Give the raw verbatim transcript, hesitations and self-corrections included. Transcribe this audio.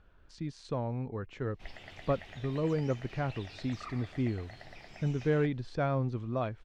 ceased song or chirp, but the lowing of the cattle ceased in the fields, and the varied sounds of life